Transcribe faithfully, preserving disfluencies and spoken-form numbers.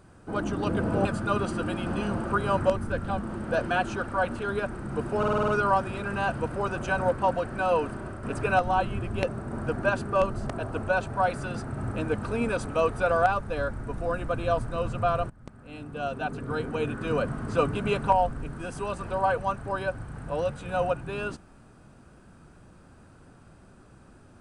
What you're looking for, it's notice of any new pre-owned boats that come that match your criteria before they're on the internet, before the general public knows. It's going to allow you to get the best boats at the best prices and the cleanest boats that are out there before anybody else knows about them, and uh, that's a great way to do it. So give me a call. If this wasn't the right one for you, I'll let you know what it is.